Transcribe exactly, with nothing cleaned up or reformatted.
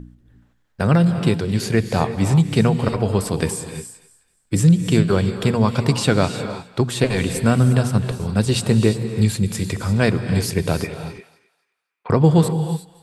ながら日経とニュースレター with 日経のコラボ放送です。with 日経では日経の若手記者が読者やリスナーの皆さんと同じ視点でニュースについて考えるニュースレターでコラボ放送